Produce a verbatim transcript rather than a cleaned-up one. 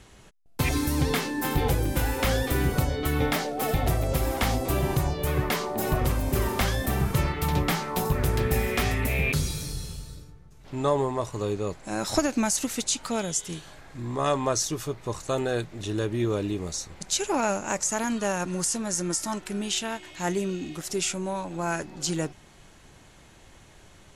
نام ما خدایداد. خودت مصروف چی کار هستی؟ ما مصروف پختن جلبی و حلیم هستم. چرا اکثرا در موسم زمستان که میشه حلیم گفته شما و جلبی؟